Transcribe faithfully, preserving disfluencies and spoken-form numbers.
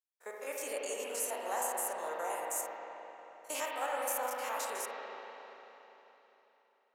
for fifty to eighty percent less than similar brands. They have buttery soft cashews,